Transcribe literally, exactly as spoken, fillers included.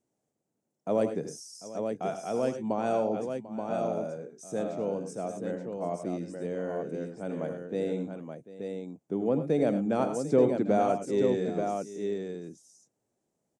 I like this. I like this. I, I like mild, I like mild uh, Central and South American coffees. They're they're kind of my thing. Kind of my thing. The one thing I'm not stoked about is